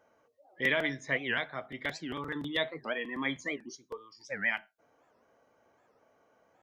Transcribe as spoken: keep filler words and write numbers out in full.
Erabiltzaileak aplikazio horren bilaketaren emaitza ikusiko du zuzenean.